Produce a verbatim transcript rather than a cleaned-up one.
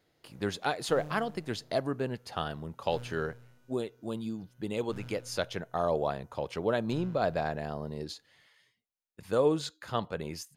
there's I, sorry, I don't think there's ever been a time when culture, when when you've been able to get such an R O I in culture. What I mean by that, Alan, is those companies,